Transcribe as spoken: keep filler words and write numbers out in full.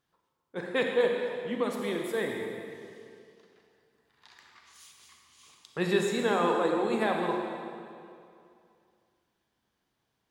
You must be insane. It's just, you know, like when we have little...